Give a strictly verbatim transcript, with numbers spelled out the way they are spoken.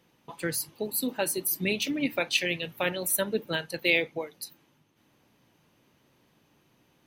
Motors also has its major manufacturing and final assembly plant at the airport.